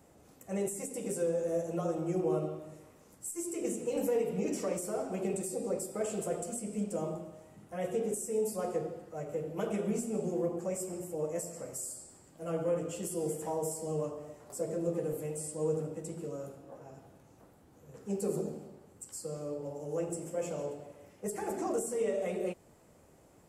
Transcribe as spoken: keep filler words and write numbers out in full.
And then cystic is a, a, another new one. Cystic is innovative new tracer. We can do simple expressions like T C P dump, and I think it seems like a like it might be a reasonable replacement for strace. And I wrote a chisel file slower, so I can look at events slower than a particular uh, interval, so or, or latency threshold. It's kind of cool to see a, a,